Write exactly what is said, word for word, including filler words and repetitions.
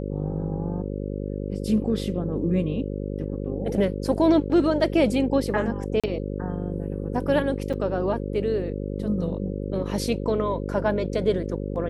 人工芝の上にってこと？えっとね、そこの部分だけ人工芝なくて、ああ、なるほど。桜の木とかが植わってるちょっと、うんうん、端っこの蚊がめっちゃ出るところ